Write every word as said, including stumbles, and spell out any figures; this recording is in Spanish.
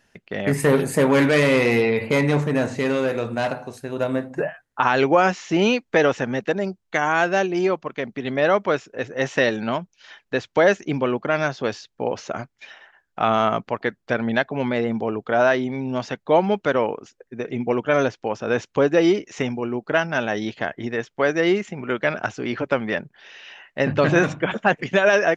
Que, Y se, se vuelve genio financiero de los narcos, seguramente. algo así, pero se meten en cada lío, porque primero pues es, es él, ¿no? Después involucran a su esposa, ah, porque termina como media involucrada ahí, no sé cómo, pero s- de- involucran a la esposa. Después de ahí se involucran a la hija y después de ahí se involucran a su hijo también. Entonces, al final,